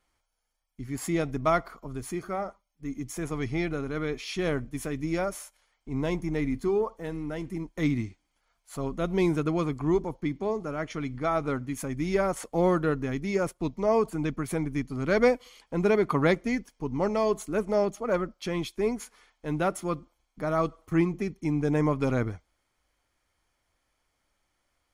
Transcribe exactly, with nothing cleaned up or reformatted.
If you see at the back of the Sikha, it says over here that the Rebbe shared these ideas in nineteen eighty-two and nineteen eighty. So that means that there was a group of people that actually gathered these ideas, ordered the ideas, put notes, and they presented it to the Rebbe. And the Rebbe corrected, put more notes, less notes, whatever, changed things. And that's what got out printed in the name of the Rebbe.